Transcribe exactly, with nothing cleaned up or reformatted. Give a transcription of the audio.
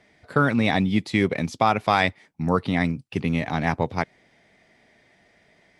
Currently on YouTube and Spotify. I'm working on getting it on Apple Podcasts.